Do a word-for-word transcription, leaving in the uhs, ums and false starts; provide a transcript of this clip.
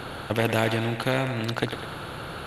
Na verdade, eu nunca, nunca